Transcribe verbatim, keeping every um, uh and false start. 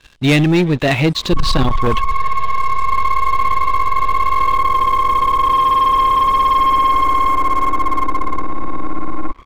The enemy with their heads to the southward.